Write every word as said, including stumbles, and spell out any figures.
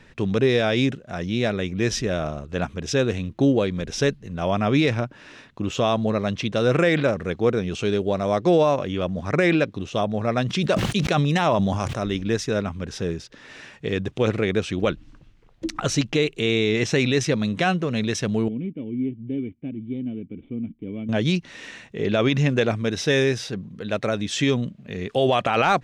Acostumbré a ir allí a la iglesia de las Mercedes en Cuba y Merced, en La Habana Vieja. Cruzábamos la lanchita de Regla. Recuerden, yo soy de Guanabacoa, íbamos a Regla, cruzábamos la lanchita y caminábamos hasta la iglesia de las Mercedes. Eh, después regreso igual. Así que eh, esa iglesia me encanta, una iglesia muy bonita. Hoy debe estar llena de personas que van allí. Eh, la Virgen de las Mercedes, la tradición, eh, Obatalá,